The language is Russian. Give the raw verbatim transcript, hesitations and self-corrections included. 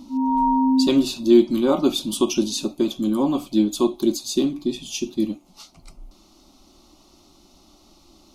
семьдесят девять миллиардов семьсот шестьдесят пять миллионов девятьсот тридцать семь тысяч четыре.